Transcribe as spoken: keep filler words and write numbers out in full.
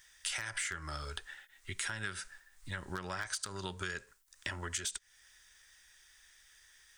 capture mode. You kind of, you know, relaxed a little bit and we're just